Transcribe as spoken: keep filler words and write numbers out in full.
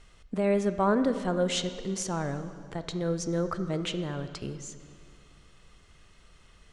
There is a bond of fellowship in sorrow that knows no conventionalities.